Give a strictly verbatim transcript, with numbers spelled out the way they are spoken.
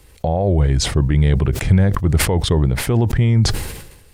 always for being able to connect with the folks over in the Philippines.